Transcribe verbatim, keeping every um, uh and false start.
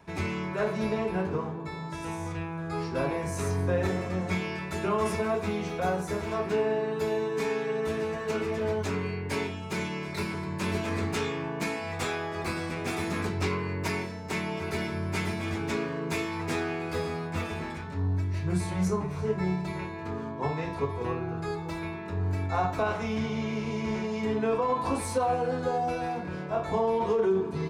La vie mène à danse, je la laisse faire. Dans ma vie, je passe à travers. Je me suis entraîné en métropole, à Paris, le ventre seul, à prendre le pied